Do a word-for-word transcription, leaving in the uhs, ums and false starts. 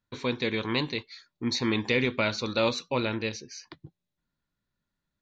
Fue anteriormente un cementerio para soldados holandeses.